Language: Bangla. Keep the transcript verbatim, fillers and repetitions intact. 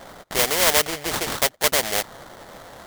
কেন আমাদের দেশে সবকটা